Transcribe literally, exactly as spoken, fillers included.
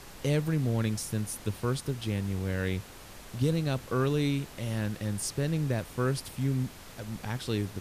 every morning since the first of January, getting up early and, and spending that first few, actually the